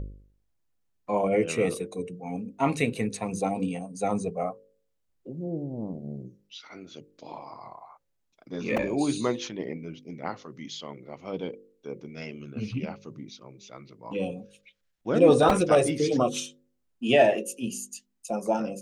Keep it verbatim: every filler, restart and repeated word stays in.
Oh, Eritrea is a good one. I'm thinking Tanzania, Zanzibar. Ooh, Zanzibar. There's, yes. They always mention it in the in the Afrobeat songs. I've heard it the, the name in a mm-hmm. few Afrobeat songs. Zanzibar. Yeah. Where you know, Zanzibar is pretty much yeah, it's east. Tanzania.